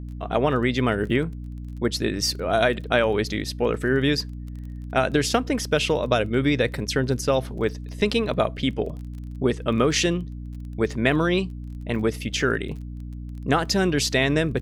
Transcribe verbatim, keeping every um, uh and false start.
I want to read you my review, which is, I, I always do spoiler-free reviews. Uh, there's something special about a movie that concerns itself with thinking about people, with emotion, with memory, and with futurity. Not to understand them, but